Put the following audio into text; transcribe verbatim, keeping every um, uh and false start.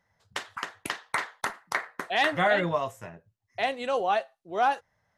And very and, well said. And you know what? We're at